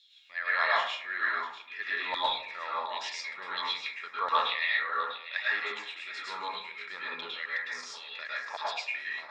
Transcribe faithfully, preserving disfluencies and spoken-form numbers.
Mary grew, pity long fell, missing dreams, the burning anger, a hatred for this woman who'd been the directness that caused me.